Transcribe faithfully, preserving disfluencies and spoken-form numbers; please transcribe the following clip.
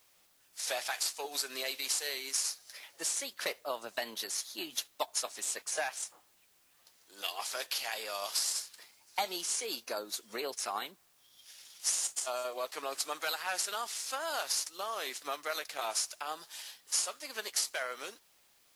Fairfax Falls and the A B Cs. The secret of Avengers' huge box office success. Larva Chaos. M E C goes real time. So, welcome along to Mumbrella House and our first live Mumbrella cast. Um, something of an experiment.